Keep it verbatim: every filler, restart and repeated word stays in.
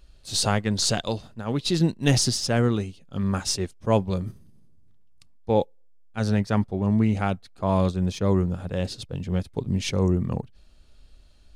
to sag and settle now, which isn't necessarily a massive problem. But as an example, when we had cars in the showroom that had air suspension, we had to put them in showroom mode.